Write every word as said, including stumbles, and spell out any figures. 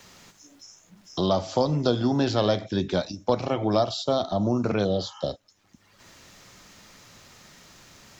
La font de llum és elèctrica i pot regular-se amb un reòstat.